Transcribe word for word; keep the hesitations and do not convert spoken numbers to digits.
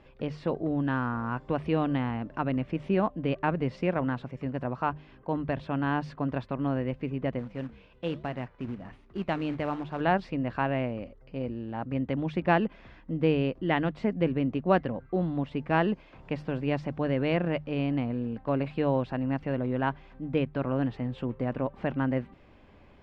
Es una actuación eh, a beneficio de A B de Sierra, una asociación que trabaja con personas con trastorno de déficit de atención e hiperactividad. Y también te vamos a hablar, sin dejar eh, el ambiente musical, de La Noche del veinticuatro, un musical que estos días se puede ver en el Colegio San Ignacio de Loyola de Torrelodones, en su Teatro Fernández